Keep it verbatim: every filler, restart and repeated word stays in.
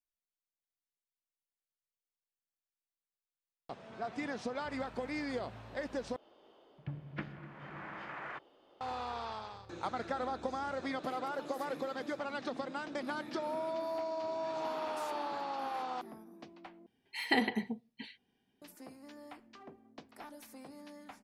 La tiene Solari, va con Idio. Este es a marcar va Comar, vino para Barco, Barco la metió para Nacho Fernández, Nacho.